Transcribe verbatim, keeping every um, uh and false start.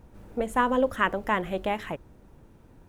ไม่ทราบว่าลูกค้าต้องการให้แก้ไข